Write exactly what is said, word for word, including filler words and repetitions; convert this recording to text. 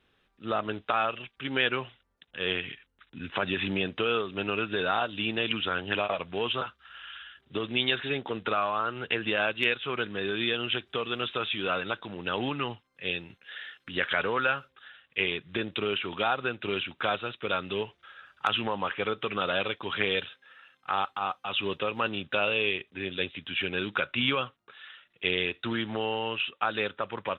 lamentar primero eh, el fallecimiento de dos menores de edad, Lina y Luz Ángela Barbosa, dos niñas que se encontraban el día de ayer sobre el mediodía en un sector de nuestra ciudad, en la Comuna uno, en Villa Carola, eh, dentro de su hogar, dentro de su casa, esperando a su mamá que retornara de recoger a, a, a su otra hermanita de, de la institución educativa. Eh, tuvimos alerta por parte